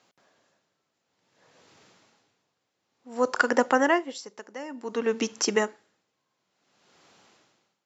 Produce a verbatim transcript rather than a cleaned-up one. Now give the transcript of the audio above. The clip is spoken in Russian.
Вот когда понравишься, тогда и буду любить тебя.